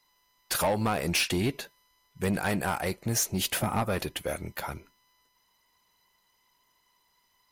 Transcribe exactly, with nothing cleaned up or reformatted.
Trauma entsteht, wenn ein Ereignis nicht verarbeitet werden kann.